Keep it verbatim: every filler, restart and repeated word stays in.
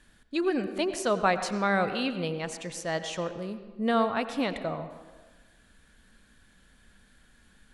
You wouldn't think so by tomorrow evening, Esther said shortly. No, I can't go.